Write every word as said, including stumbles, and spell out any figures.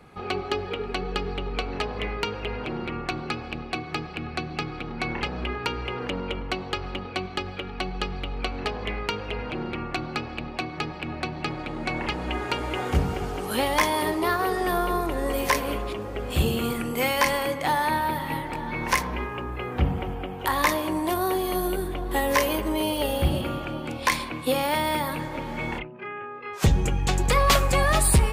When I'm lonely in the dark, I know you are with me, yeah. Don't you see?